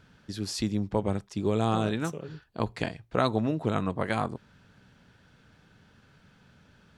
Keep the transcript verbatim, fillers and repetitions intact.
su siti un po' particolari, no? Ok, però comunque l'hanno pagato.